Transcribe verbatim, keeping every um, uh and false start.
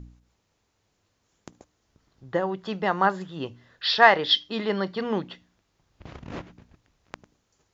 Да у тебя мозги шаришь или натянуть